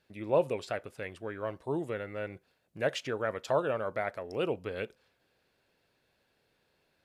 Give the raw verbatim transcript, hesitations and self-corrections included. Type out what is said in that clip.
You love those type of things where you're unproven, and then next year we're going to have a target on our back a little bit.